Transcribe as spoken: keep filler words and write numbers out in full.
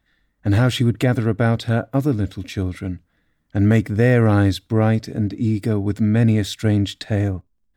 and how she would gather about her other little children, and make their eyes bright and eager with many a strange tale,